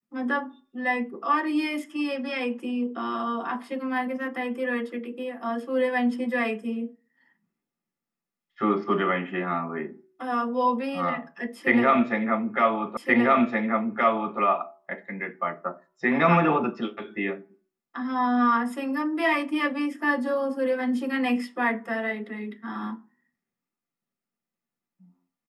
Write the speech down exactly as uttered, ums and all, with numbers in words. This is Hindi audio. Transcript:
मतलब लाइक और ये इसकी ये भी आई थी अ, अक्षय कुमार के साथ आई थी, रोहित शेट्टी की, अ, सूर्यवंशी जो आई थी। सू- सूर्यवंशी, हाँ वही। अ, वो भी हाँ, like, अच्छे लगे। सिंघम सिंघम का वो तो अच्छे लगे। सिंघम सिंघम का वो थोड़ा एक्सटेंडेड पार्ट था। सिंघम हाँ मुझे बहुत अच्छी लगती है। हाँ हाँ, सिंघम भी आई थी अभी, इसका जो सूर्यवंशी का नेक्स्ट पार्ट था, राइट राइट हाँ।